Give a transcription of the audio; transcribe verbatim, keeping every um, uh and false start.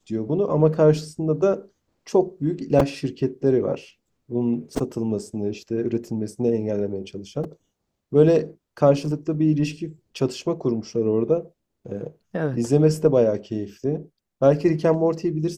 diyor bunu ama karşısında da çok büyük ilaç şirketleri var. Bunun satılmasını, işte üretilmesini engellemeye çalışan. Böyle karşılıklı bir ilişki, çatışma kurmuşlar orada. Ee, Evet. izlemesi de bayağı keyifli. Belki Rick and Morty'yi bilirsin.